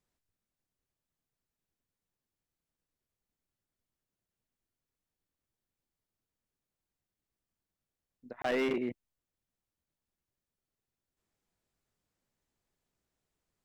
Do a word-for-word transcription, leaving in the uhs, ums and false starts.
ده حقيقي.